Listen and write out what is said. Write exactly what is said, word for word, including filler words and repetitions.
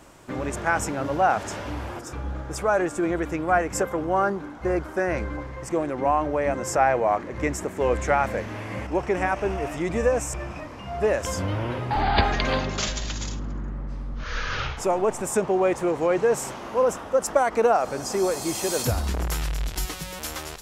when he's passing on the left. This rider is doing everything right except for one big thing. He's going the wrong way on the sidewalk against the flow of traffic. What can happen if you do this? This. So what's the simple way to avoid this? Well, let's, let's back it up and see what he should have done.